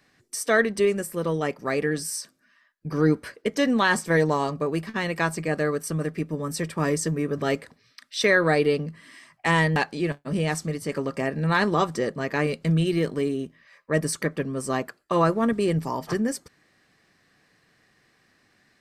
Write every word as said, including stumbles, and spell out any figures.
started doing this little like writers group. It didn't last very long, but we kind of got together with some other people once or twice, and we would like share writing. And, uh, you know, he asked me to take a look at it, and I loved it. Like, I immediately read the script and was like, oh, I want to be involved in this.